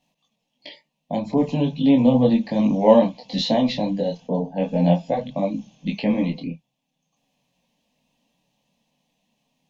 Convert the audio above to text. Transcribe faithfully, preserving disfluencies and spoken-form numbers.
Unfortunately, nobody can warrant the sanction that will have an effect on the community.